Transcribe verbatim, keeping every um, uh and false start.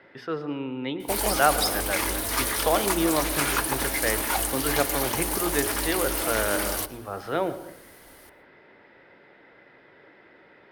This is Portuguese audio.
Pessoas nem concordavam, na verdade, né. E só em mil novecentos e trinta e sete, quando o Japão recrudesceu essa invasão